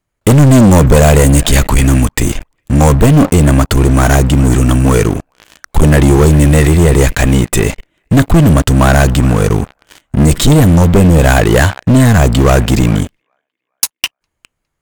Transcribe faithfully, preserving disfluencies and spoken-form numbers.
Ino ni ng'ombe raria nyeki hakuhi na muti. Ng'ombe ino ina maturi ma rangi mwiru na mweru. Kwina riũa inene riria riakanite na kwina matu ma rangi mweru. Nyeki ya ng'ombe ino iraria ni ya rangi wa girini.